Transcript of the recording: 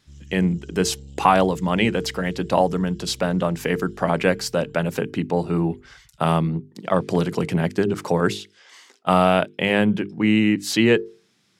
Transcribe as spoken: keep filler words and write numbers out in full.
in this pile of money that's granted to aldermen to spend on favored projects that benefit people who um, are politically connected, of course. Uh, and we see it